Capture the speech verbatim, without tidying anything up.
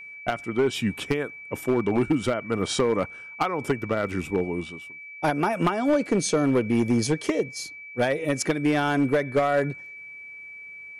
after this, you can't afford to lose at Minnesota. I don't think the Badgers will lose this one. All right, my, my only concern would be these are kids, right? And it's going to be on Greg Gard.